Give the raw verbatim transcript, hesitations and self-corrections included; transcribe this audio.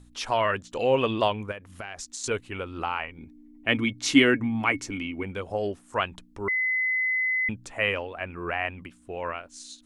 charged all along that vast circular line, and we cheered mightily when the whole front broke tail and ran before us.